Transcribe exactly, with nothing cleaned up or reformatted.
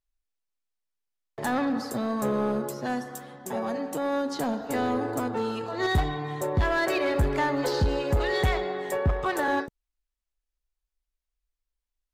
I'm so obsessed. I want to chop your kobe. Ule, nobody dem can wish you. Ule, open up.